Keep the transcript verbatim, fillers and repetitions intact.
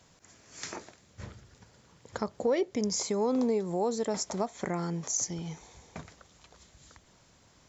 какой пенсионный возраст во франции